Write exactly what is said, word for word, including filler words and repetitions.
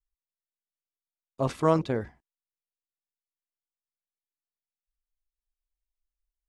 Affronter.